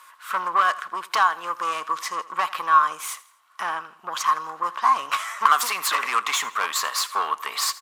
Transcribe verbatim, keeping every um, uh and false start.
from the work that we've done, you'll be able to recognise um, what animal we're playing. And I've seen some of the audition process for this.